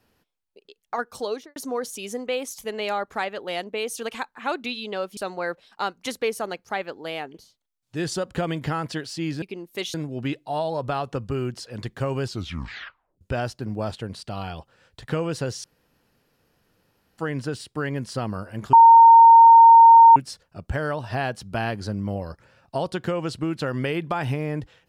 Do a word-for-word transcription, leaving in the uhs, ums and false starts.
are closures more season-based than they are private land-based? Or like, how, how do you know if you're somewhere um, just based on like private land? This upcoming concert season, you can fish will be all about the boots, and Tecovas is your best in Western style. Tecovas has offerings this spring and summer, including boots, apparel, hats, bags, and more. All Tecovas boots are made by hand